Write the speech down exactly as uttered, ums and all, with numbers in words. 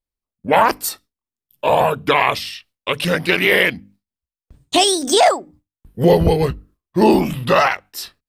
What? Oh, gosh. I can't get in. Hey, you! What, what, what? Who's that?